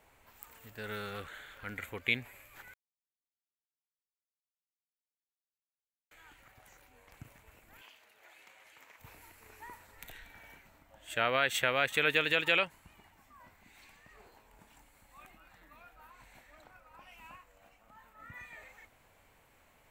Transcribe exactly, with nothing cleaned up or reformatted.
इधर under fourteen शाबाश शाबाश, चलो चलो चलो चलो।